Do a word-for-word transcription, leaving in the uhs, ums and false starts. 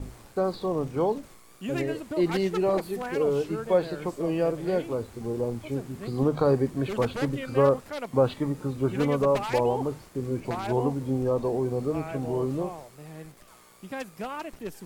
sonra John hani Ellie'yi birazcık e, ilk başta çok önyargılı yaklaştı böyle hani çünkü kızını kaybetmiş, başka bir kıza, başka bir kız çocuğuna daha bağlanmak istemiyor. Çok zorlu bir dünyada oynadığım için bu oyunu